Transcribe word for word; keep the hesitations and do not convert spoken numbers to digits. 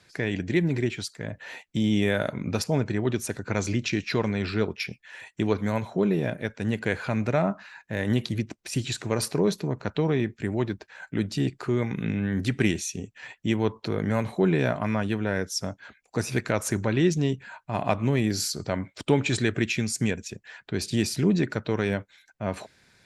или древнегреческое, и дословно переводится как «различие черной желчи». И вот меланхолия – это некая хандра, некий вид психического расстройства, который приводит людей к депрессии. И вот меланхолия, она является в классификации болезней одной из, там, в том числе, причин смерти. То есть есть люди, которые